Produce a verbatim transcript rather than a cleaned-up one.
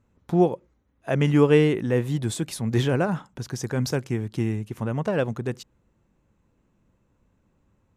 pour améliorer la vie de ceux qui sont déjà là, parce que c'est quand même ça qui est, qui est, qui est fondamental avant que d'être